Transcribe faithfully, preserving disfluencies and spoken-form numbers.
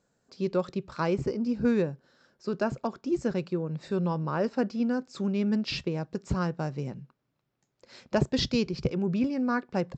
jedoch die Preise in die Höhe, sodass auch diese Regionen für Normalverdiener zunehmend schwer bezahlbar wären. Das bestätigt, der Immobilienmarkt bleibt